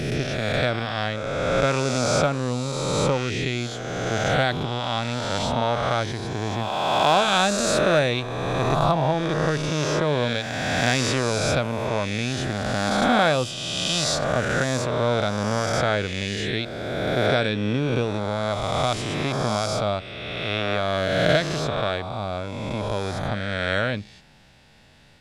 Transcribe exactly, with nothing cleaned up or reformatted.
cabin, better living sunroom, solar shades, retractable awning for small projects division. All on display at the Come Home to Cartoon showroom at nine zero seven four Main Street, two miles east of Transit Road on the north side of Main Street. We've got a new building going up across the street from us. Uh, a uh, Tractor Supply uh, depot is coming there, and